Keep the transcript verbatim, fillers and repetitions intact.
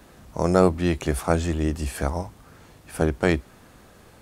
On a oublié que les fragiles et les différents, il ne fallait pas être